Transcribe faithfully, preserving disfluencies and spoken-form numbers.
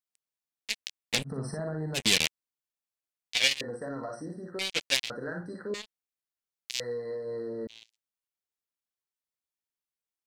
¿Cuántos océanos hay en la Tierra? El océano Pacífico, el océano Atlántico, eh,